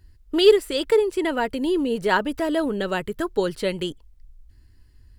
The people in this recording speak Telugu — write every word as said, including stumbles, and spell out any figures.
మీరు సేకరించిన వాటిని మీ జాబితాలో ఉన్నవాటితో పోల్చండి.